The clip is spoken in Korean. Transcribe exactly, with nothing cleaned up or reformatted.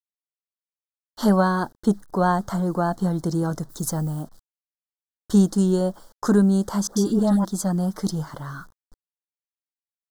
해와 빛과 달과 별들이 어둡기 전에 비 뒤에 구름이 다시 일어나기 전에 그리하라.